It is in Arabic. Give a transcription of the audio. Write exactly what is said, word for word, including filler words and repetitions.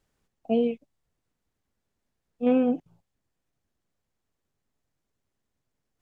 ايوه. امم.